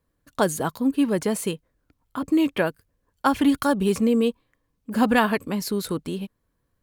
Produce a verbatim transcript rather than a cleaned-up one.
قزاقوں کی وجہ سے اپنے ٹرک افریقہ بھیجنے میں گھبراہٹ محسوس ہوتی ہے۔